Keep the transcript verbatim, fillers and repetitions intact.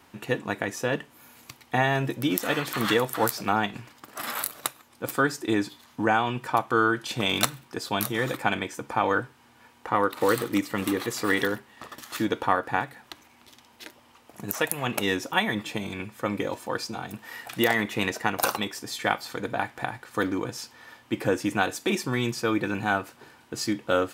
kit, like I said. And these items from Gale Force nine. The first is round copper chain, this one here, that kind of makes the power power cord that leads from the Eviscerator to the power pack. And the second one is iron chain from Gale Force nine. The iron chain is kind of what makes the straps for the backpack for Lewis, because he's not a space marine, so he doesn't have the suit of